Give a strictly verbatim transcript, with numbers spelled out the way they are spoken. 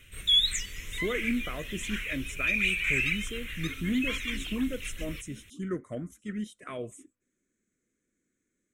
Vor ihm baute sich ein zwei Meter Riese mit mindestens hundertzwanzig Kilo Kampfgewicht auf.